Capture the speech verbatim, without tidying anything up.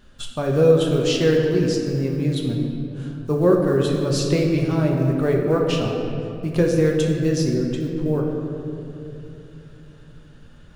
by those who have shared least in the amusement, the workers who must stay behind in the great workshop because they are too busy or too poor.